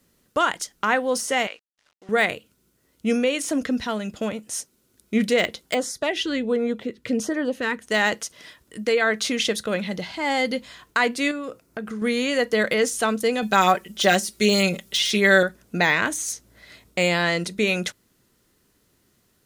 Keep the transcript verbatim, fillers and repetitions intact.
But I will say, Ray, you made some compelling points. You did, especially when you consider the fact that they are two ships going head-to-head. I do agree that there is something about just being sheer mass and being